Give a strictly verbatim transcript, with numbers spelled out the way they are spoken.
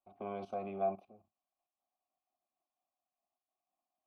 Hasta vesaire eventy.